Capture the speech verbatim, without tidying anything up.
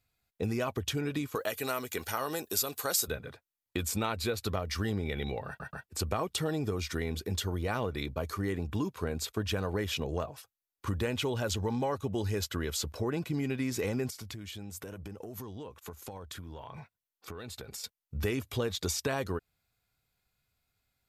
And the opportunity for economic empowerment is unprecedented. It's not just about dreaming anymore. It's about turning those dreams into reality by creating blueprints for generational wealth. Prudential has a remarkable history of supporting communities and institutions that have been overlooked for far too long. For instance, they've pledged a staggering